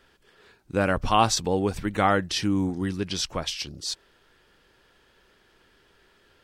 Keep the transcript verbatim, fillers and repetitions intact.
that are possible with regard to religious questions.